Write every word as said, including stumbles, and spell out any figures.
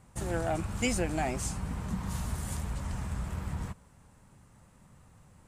They're, um, these are nice.